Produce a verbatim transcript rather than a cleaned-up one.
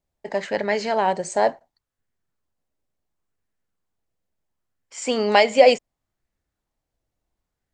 A cachoeira mais gelada, sabe? Sim, mas e aí?